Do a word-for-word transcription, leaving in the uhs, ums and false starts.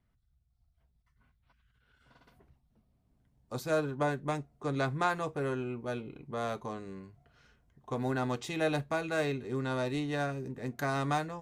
O sea, van, van con las manos, pero él va, va con como una mochila en la espalda y y una varilla en, en cada mano